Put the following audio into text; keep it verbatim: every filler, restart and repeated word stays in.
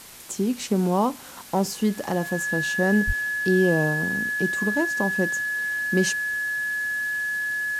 chez moi, ensuite à la fast fashion et, euh, et tout le reste en fait. Mais je